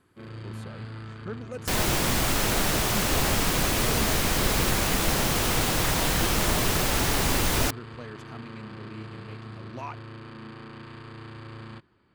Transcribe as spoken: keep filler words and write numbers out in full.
Oh, sorry. Remember, let's... players coming into the league and making a lot